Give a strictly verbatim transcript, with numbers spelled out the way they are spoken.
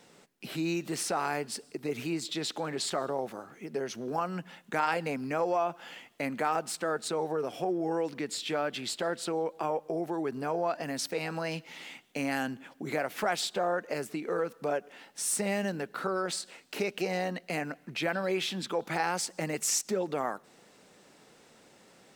he decides that he's just going to start over. There's one guy named Noah, and God starts over. The whole world gets judged. He starts o- over with Noah and his family, and we got a fresh start as the earth, but sin and the curse kick in, and generations go past, and it's still dark.